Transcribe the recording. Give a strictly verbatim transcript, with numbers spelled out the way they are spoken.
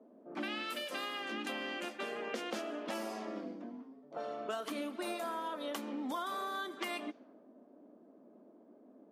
Well, here we are in one